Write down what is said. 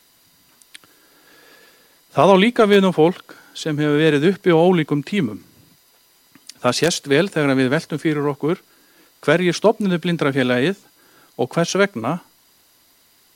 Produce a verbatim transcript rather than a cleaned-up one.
Það á líka við um fólk sem hefur verið uppi á ólíkum tímum. Það sést vel þegar við veltum fyrir okkur hverjir stofnuðu Blindrafélagið og hvers vegna